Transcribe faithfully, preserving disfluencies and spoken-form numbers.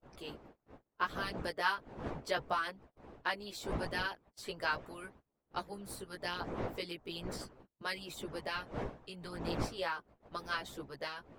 ꯀꯤ ꯑꯍꯥꯟꯕꯗ ꯖꯄꯥꯟ, ꯑꯅꯤꯁꯨꯕꯗ ꯁꯤꯡꯒꯥꯄꯨꯔ, ꯑꯍꯨꯝꯁꯨꯕꯗ ꯐꯤꯂꯤꯄꯤꯟꯁ, ꯃꯔꯤꯁꯨꯕꯗ ꯏꯟꯗꯣꯅꯦꯁꯤꯌꯥ, ꯃꯉꯥꯁꯨꯕꯗ